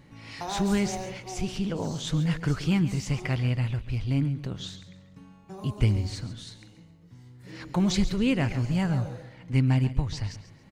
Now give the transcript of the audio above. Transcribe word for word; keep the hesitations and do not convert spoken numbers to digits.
Subes sigiloso unas crujientes escaleras, los pies lentos y tensos, como si estuvieras rodeado de mariposas